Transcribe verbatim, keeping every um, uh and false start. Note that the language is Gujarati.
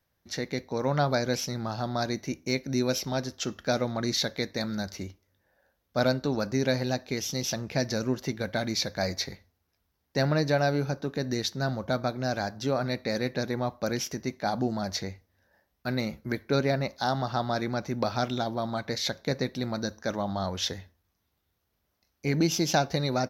છે કે કોરોના વાયરસની મહામારીથી એક દિવસમાં જ છુટકારો મળી શકે તેમ નથી, પરંતુ વધી રહેલા કેસની સંખ્યા જરૂરથી ઘટાડી શકાય છે. તેમણે જણાવ્યું હતું કે દેશના મોટાભાગના રાજ્યો અને ટેરેટરીમાં પરિસ્થિતિ કાબૂમાં છે અને વિક્ટોરિયાને આ મહામારીમાંથી બહાર લાવવા માટે શક્ય તેટલી મદદ કરવામાં આવશે. એબીસી સાથેની વાત